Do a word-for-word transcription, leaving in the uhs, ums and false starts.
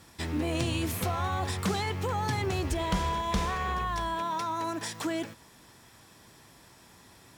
me fall, quit pulling me down, quit